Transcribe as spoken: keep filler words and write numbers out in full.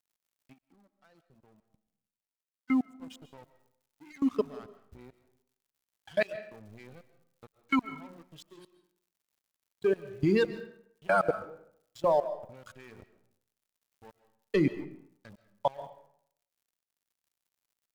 die uw eigendom, uw vaste vat, die u gemaakt hebt, Heer. Heiligdom, Heer, dat uw handen gesticht. De Heer, Jahwe, zal regeren voor eeuwig en al.